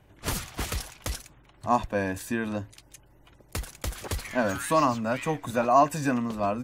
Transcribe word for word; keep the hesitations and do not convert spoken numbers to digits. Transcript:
Ah be, sıyırdı. Evet, son anda çok güzel altı canımız vardı.